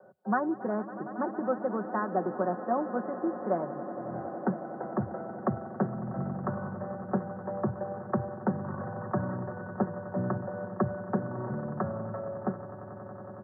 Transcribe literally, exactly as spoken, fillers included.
Minecraft, mas se você gostar da decoração, você se inscreve.